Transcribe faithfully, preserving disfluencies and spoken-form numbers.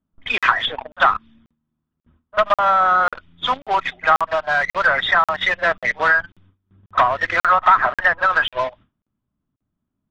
地毯式轰炸。那么中国主张的呢，有点像现在美国人搞的，比如说打海湾战争的时候，